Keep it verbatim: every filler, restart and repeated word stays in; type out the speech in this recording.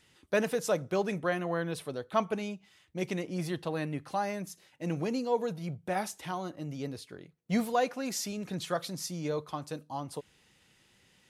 Benefits like building brand awareness for their company, making it easier to land new clients, and winning over the best talent in the industry. You've likely seen construction C E O content on social